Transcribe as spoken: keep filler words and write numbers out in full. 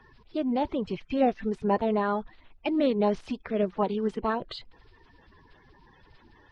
He had nothing to fear from his mother now, and made no secret of what he was about.